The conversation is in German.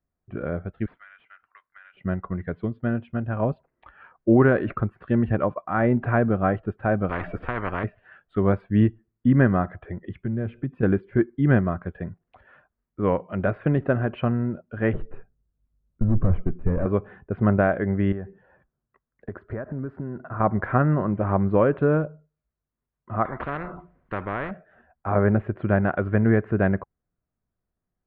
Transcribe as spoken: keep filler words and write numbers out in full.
äh, Vertriebsmanagement, Produktmanagement, Kommunikationsmanagement heraus. Oder ich konzentriere mich halt auf einen Teilbereich des Teilbereichs des Teilbereichs, sowas wie E-Mail-Marketing. Ich bin der Spezialist für E-Mail-Marketing. So, und das finde ich dann halt schon recht super speziell. Also, dass man da irgendwie Expertenwissen haben kann und haben sollte, Haken dran, dabei. Aber wenn das jetzt so deine, also wenn du jetzt so deine